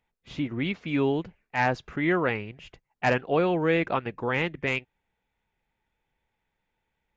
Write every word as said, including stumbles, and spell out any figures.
She refueled, as prearranged, at an oil rig on the Grand Bank